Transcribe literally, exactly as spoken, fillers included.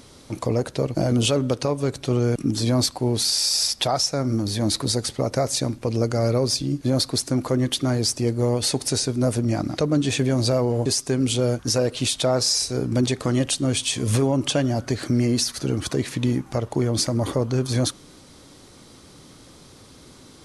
kolektor. Żel betowy, który w związku z czasem, w związku z eksploatacją podlega erozji, w związku z tym konieczna jest jego sukcesywna wymiana. To będzie się wiązało z tym, że za jakiś czas będzie konieczność wyłączenia tych miejsc, w którym w tej chwili parkują samochody, w związku